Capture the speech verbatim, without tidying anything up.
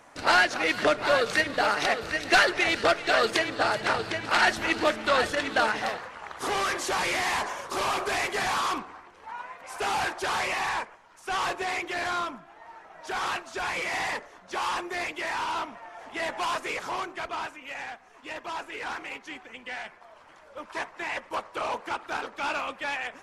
आज भी भुट्टो जिंदा है, कल भी भुट्टो जिंदा था, आज भी भुट्टो जिंदा है। खून चाहिए, खून देंगे हम। सर चाहिए, सर देंगे हम। जान चाहिए, जान देंगे हम। ये बाजी खून का बाजी है, ये बाजी हम ही जीतेंगे। तुम कितने भुट्टो कत्ल करोगे?